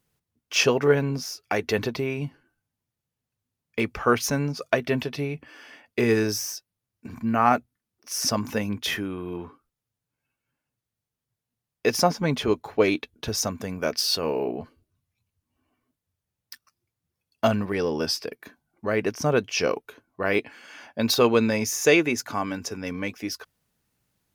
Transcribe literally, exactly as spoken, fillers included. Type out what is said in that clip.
children's identity, a person's identity, is not something to, it's not something to equate to something that's so unrealistic, right? It's not a joke, right? And so when they say these comments and they make these